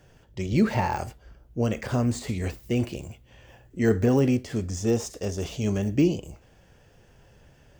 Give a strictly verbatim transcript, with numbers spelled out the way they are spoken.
do you have when it comes to your thinking, your ability to exist as a human being?